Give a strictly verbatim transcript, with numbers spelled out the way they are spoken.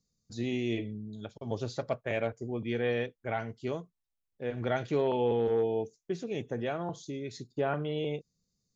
oggi la famosa sapatera, che vuol dire granchio. È un granchio, penso che in italiano si, si chiami